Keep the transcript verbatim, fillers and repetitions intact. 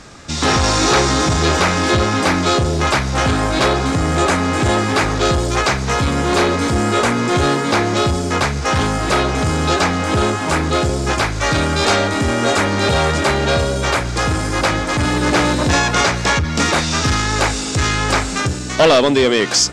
Hola, bon dia amics.